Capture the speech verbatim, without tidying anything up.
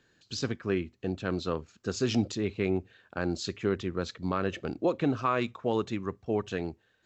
specifically in terms of decision-taking and security risk management. What can high-quality reporting